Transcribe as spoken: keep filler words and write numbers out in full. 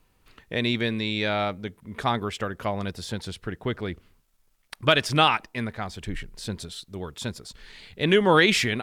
And even the uh, the Congress started calling it the census pretty quickly. But it's not in the Constitution, census, the word census. Enumeration,